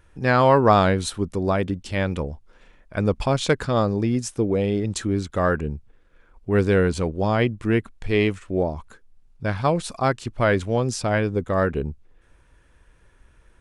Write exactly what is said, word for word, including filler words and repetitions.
now arrives with the lighted candle, and the Pasha Khan leads the way into his garden, where there is a wide brick-paved walk. The house occupies one side of the garden.